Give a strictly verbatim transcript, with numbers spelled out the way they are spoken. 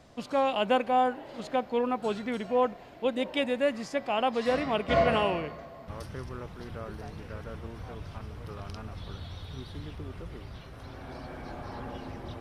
उसका आधार कार्ड, उसका corona positive report वो देख के देते हैं, जिससे काला बाजारी मार्केट में ना हो। टेबल लकड़ी डाल देंगे, ज़्यादा दूर से खाना खिलाना ना पड़े, इसीलिए तो